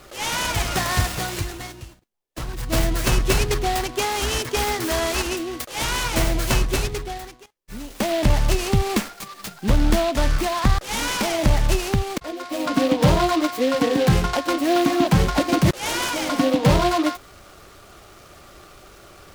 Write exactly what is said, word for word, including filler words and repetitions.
I can do you